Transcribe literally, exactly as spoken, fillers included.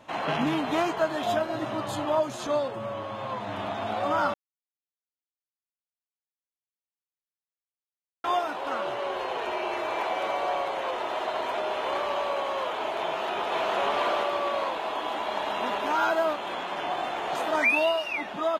Ninguém tá deixando ele continuar o show. Olha lá. O cara estragou o próprio